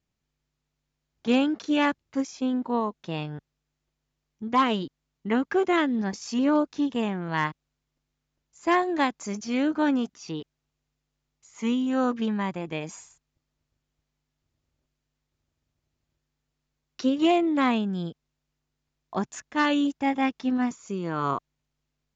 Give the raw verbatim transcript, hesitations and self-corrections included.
元気アップ信号券。だいろくだんの使用期限はさんがつじゅうごにち水曜日までです。期限内にお使いいただきますよう